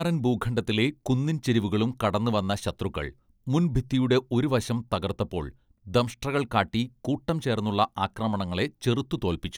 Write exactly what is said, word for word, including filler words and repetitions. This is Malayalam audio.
പടിഞ്ഞാറൻ ഭൂഖണ്ഡത്തിലെ കുന്നിൻചരിവുകളും കടന്നുവന്ന ശത്രുക്കൾ മുൻഭിത്തിയുടെ ഒരു വശം തകർത്തപ്പോൾ ദംഷ്ട്രകൾ കാട്ടി കൂട്ടം ചേർന്നുള്ള ആക്രമണങ്ങളെ ചെറുത്തുതോൽപ്പിച്ചു